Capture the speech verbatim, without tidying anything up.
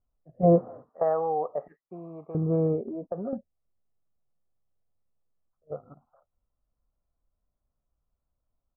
जैसे अ, वो SSC, railway, ये सब ना। हाँ,